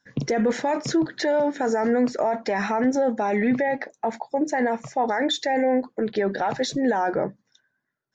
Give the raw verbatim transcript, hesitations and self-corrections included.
Der bevorzugte Versammlungsort der Hanse war Lübeck aufgrund seiner Vorrangstellung und geographischen Lage.